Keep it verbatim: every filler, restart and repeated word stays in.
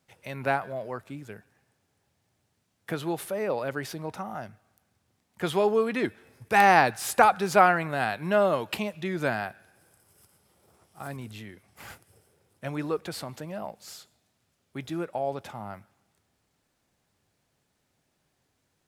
And that won't work either. Because we'll fail every single time. Because what will we do? Bad. Stop desiring that. No, can't do that. I need you. And we look to something else. We do it all the time.